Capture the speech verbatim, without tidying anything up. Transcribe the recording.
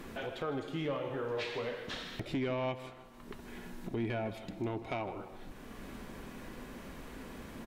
We'll turn the key on here real quick. The key off, we have no power.